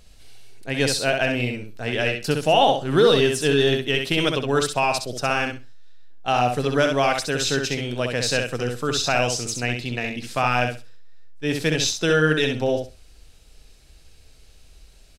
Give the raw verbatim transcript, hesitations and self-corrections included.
I guess, I, I mean, I, I, to fall, really, it's, it, it, it came at the worst possible time. Uh, for the Red Rocks, they're searching, like I said, for their first title since nineteen ninety-five. They finished third in both